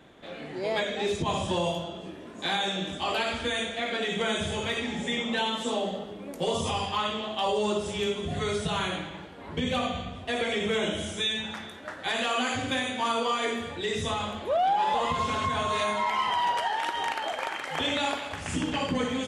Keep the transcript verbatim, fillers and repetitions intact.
for making this possible. And I'd like to thank Ebony Grants for making Zim Dancehall host our annual awards here for the first time. Big up Ebony Grants. And I'd like to thank my wife, Lisa, and my daughter, Chantel there. Big up super producer.